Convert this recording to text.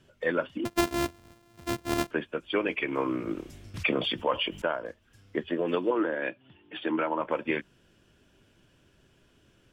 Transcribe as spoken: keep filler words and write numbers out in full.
è la prestazione che non, che non si può accettare. Il secondo gol è, sembrava una partita